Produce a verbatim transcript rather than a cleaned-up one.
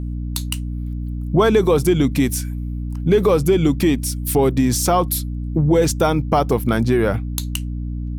Where Lagos dey locate? Lagos dey locate for the southwestern part of Nigeria.